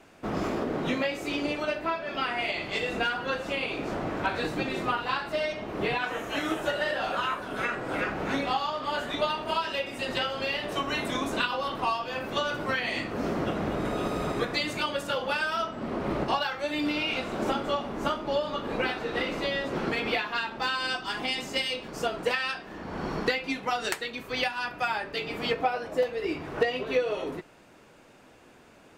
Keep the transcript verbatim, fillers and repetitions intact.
You may see me with a cup in my hand. It is not for change. I just finished my latte, yet I refuse to let up. We all must do our part, ladies and gentlemen, to reduce our carbon footprint. With things going so well, all I really need is some, some form of congratulations, maybe a high five, a handshake, some dap. Thank you, brothers. Thank you for your high five. Thank you for your positivity. Thank you.